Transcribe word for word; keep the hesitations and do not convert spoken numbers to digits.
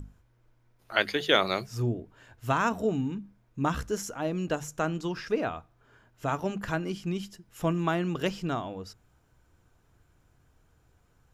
Eigentlich ja, ne? So, warum macht es einem das dann so schwer? Warum kann ich nicht von meinem Rechner aus?